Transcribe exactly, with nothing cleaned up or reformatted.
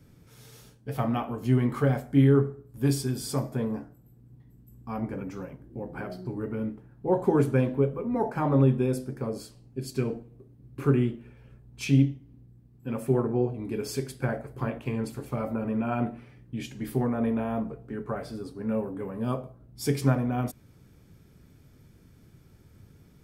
If I'm not reviewing craft beer, this is something I'm going to drink, or perhaps Blue Ribbon or Coors Banquet, but more commonly this because it's still pretty cheap and affordable. You can get a six pack of pint cans for five ninety-nine. Used to be four ninety-nine, but beer prices, as we know, are going up. six ninety-nine.